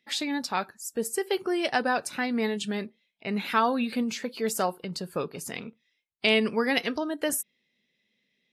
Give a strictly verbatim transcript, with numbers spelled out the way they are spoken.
actually going to talk specifically about time management and how you can trick yourself into focusing. And we're going to implement this